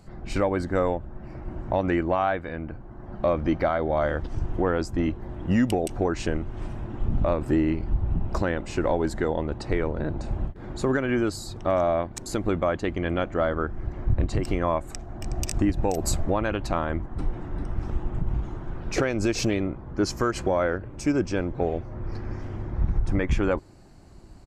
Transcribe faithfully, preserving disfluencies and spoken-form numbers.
You should always go on the live end of the guy wire, whereas the U-bolt portion of the clamp should always go on the tail end. So we're going to do this uh, simply by taking a nut driver and taking off these bolts one at a time, transitioning this first wire to the gen pole to make sure that